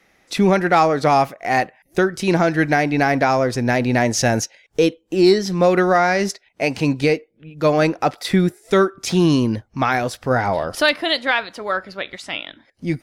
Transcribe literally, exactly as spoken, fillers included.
two hundred dollars off at one thousand three hundred ninety-nine dollars and ninety-nine cents. It is motorized and can get going up to thirteen miles per hour. So I couldn't drive it to work is what you're saying. You